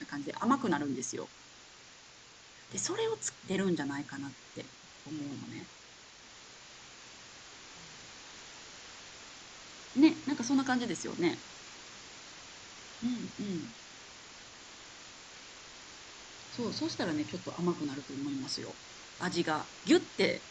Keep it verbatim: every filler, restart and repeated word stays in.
な感じで甘くなるんですよ。で、それをつけてるんじゃないかなって思うのね。ね、なんかそんな感じですよね。うんうん。そう、そうしたらね、ちょっと甘くなると思いますよ。味がギュッて